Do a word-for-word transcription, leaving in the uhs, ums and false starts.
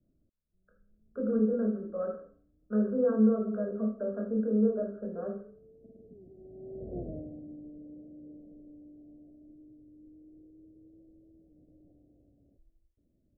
Dydw i ddim yn gwybod. Mae'n rhy anodd i gael popeth at ei gilydd ers llynedd.